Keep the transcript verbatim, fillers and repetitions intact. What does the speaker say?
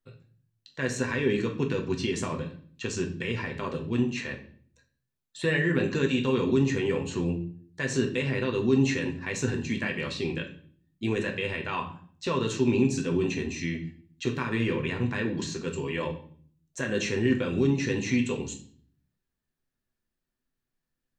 但是还有一个不得不介绍的，就是北海道的温泉。虽然日本各地都有温泉涌出，但是北海道的温泉还是很具代表性的，因为在北海道叫得出名字的温泉区就大约有两百五十个左右，占了全日本温泉区总数